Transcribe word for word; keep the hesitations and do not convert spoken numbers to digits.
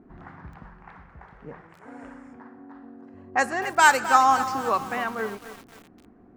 Yes. Has anybody gone to a family